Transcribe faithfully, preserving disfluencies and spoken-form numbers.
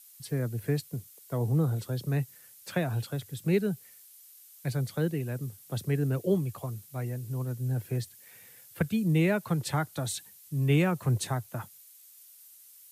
ved festen. Der var et hundrede og halvtreds med. treoghalvtreds blev smittet. Altså en tredjedel af dem var smittet med omikron-varianten under den her fest. Fordi nære kontakters nære kontakter